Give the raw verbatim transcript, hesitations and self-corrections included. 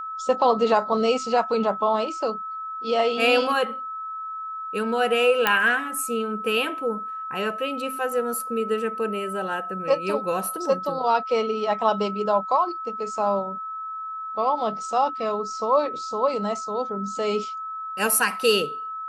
Você falou de japonês, você já foi em Japão, é isso? E É, eu, aí, mor... eu morei lá, assim, um tempo, aí eu aprendi a fazer umas comidas japonesas lá você, também, e eu tu, gosto você muito. tomou aquele, aquela bebida alcoólica que o pessoal toma, que só, que é o so, soio, né? Sojo, não sei. É o saquê.